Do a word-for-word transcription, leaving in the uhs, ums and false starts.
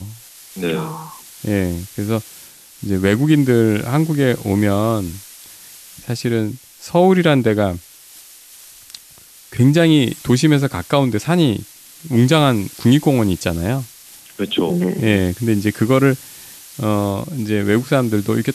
네. 예, 그래서 이제 외국인들 한국에 오면 사실은 서울이란 데가 굉장히 도심에서 가까운데 산이 웅장한 국립공원이 있잖아요. 그렇죠. 예, 근데 이제 그거를 어 이제 외국 사람들도 이렇게